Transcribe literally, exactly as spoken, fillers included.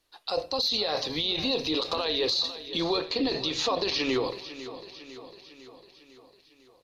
Aṭas i yeɛteb Yidir di leqraya-s iwakken ad d-iffeɣ d ajenyur.